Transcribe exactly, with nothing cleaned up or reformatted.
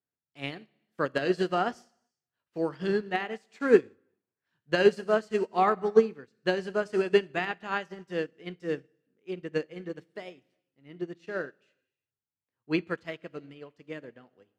And for those of us for whom that is true, those of us who are believers, those of us who have been baptized into, into, into, the, into the faith and into the church, we partake of a meal together, don't we?